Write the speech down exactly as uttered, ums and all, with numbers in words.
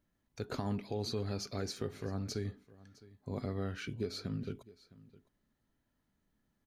The Count also has eyes for Francie, however she gives him the